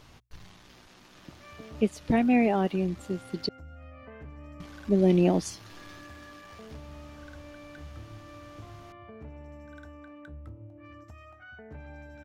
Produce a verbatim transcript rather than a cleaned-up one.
Its primary audience is the millennials.